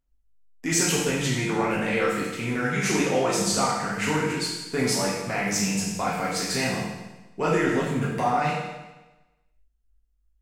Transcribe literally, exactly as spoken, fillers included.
The essential things you need to run an A R fifteen are usually always in stock during shortages, things like magazines and five five six ammo. Whether you're looking to buy,